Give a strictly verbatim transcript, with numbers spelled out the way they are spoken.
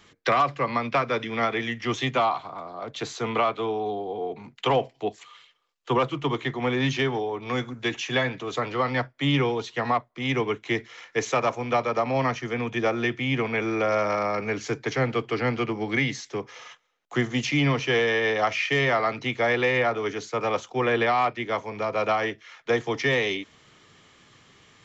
tra l'altro ammantata di una religiosità, ci è sembrato troppo, soprattutto perché, come le dicevo, noi del Cilento San Giovanni a Piro si chiama Piro perché è stata fondata da monaci venuti dall'Epiro nel, nel settecento ottocento dopo Cristo. Qui vicino c'è Ascea, l'antica Elea, dove c'è stata la scuola eleatica fondata dai, dai Focei.